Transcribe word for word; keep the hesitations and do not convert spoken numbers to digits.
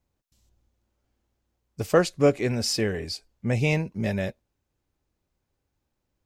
The first book in the series, Mehin Menet.